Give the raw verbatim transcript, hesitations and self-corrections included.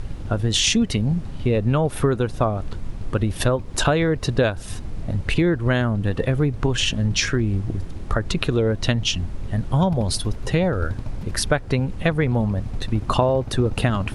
Of his shooting he had no further thought, but he felt tired to death, and peered round at every bush and tree with particular attention, and almost with terror, expecting every moment to be called to account